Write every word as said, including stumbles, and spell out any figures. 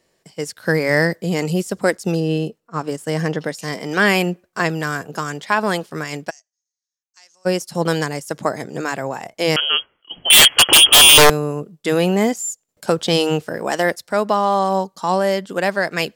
his career, and he supports me obviously one hundred percent in mine. I'm not gone traveling for mine, but I've always told him that I support him no matter what. And doing this, coaching for whether it's pro ball, college, whatever it might